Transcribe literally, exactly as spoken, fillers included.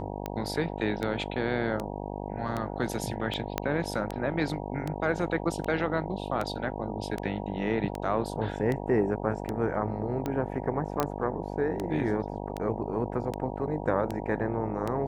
Com certeza, eu acho que é uma coisa assim bastante interessante, né? Mesmo, hum, parece até que você tá jogando fácil, né? Quando você tem dinheiro e tal. Com certeza, parece que o mundo já fica mais fácil para você e outras, outras oportunidades, e querendo ou não,